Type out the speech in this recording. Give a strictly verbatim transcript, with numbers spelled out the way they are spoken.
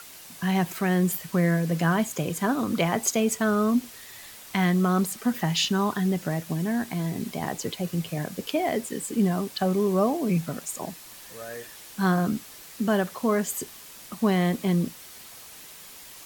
I have friends where the guy stays home. Dad stays home, and mom's the professional and the breadwinner, and dads are taking care of the kids. It's, you know, total role reversal. Right. Um, but of course, when, and